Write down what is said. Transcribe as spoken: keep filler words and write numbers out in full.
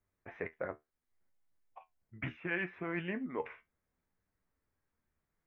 Gerçekten. Bir şey söyleyeyim mi?